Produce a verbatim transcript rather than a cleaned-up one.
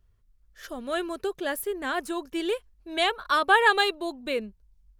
সময়মতো ক্লাসে না যোগ দিলে ম্যাম আবার আমায় বকবেন।